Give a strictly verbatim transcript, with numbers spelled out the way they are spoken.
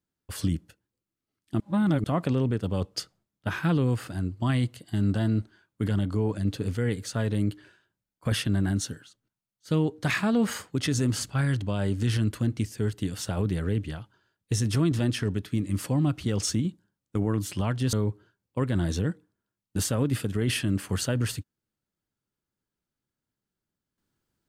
of Leap. I'm going to talk a little bit about the Haluf and Mike, and then we're going to go into a very exciting question and answers. So the Haluf, which is inspired by Vision twenty thirty of Saudi Arabia, is a joint venture between Informa P L C, the world's largest organizer, the Saudi Federation for Cybersecurity,